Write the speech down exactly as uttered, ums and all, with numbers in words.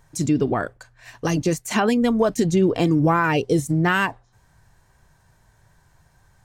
to do the work. Like just telling them what to do and why is not